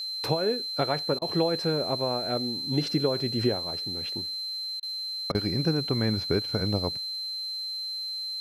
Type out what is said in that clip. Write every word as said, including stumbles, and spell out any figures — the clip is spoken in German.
toll, erreicht man auch Leute, aber ähm, nicht die Leute, die wir erreichen möchten. Eure Internetdomain ist weltveränderer.